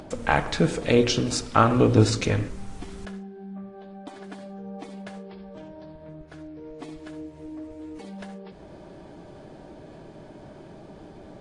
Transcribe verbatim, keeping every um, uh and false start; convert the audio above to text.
active agents under the skin.